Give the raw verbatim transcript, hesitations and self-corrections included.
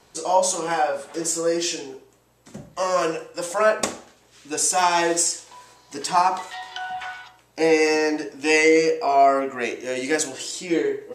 Also have insulation on the front, the sides, the top, and they are great. Uh, you guys will hear